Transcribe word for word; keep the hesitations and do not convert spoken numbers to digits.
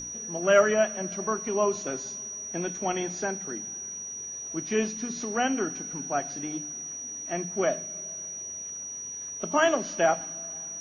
malaria, and tuberculosis in the twentieth century, which is to surrender to complexity and quit. The final step